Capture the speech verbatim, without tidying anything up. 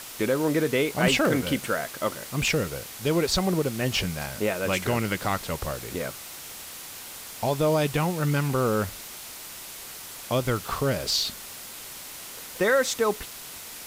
Did everyone get a date? I'm I sure couldn't keep track. Okay. I'm sure of it. They would. Someone would have mentioned that. Yeah, that's Like true. Going to the cocktail party. Yeah. Although I don't remember other Chris. There are still...